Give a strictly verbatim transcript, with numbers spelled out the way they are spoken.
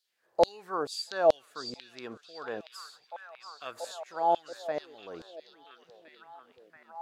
oversell for you the importance of strong family.